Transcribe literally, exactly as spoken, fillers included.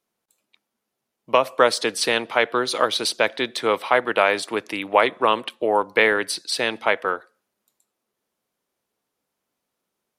Buff-breasted sandpipers are suspected to have hybridized with the white-rumped or Baird's sandpiper.